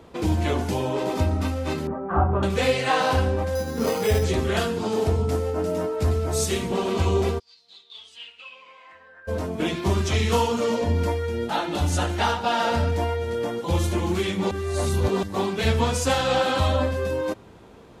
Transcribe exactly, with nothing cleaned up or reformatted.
O que eu vou, a bandeira do verde e branco, símbolo brinco de ouro, a nossa capa, construímos com devoção.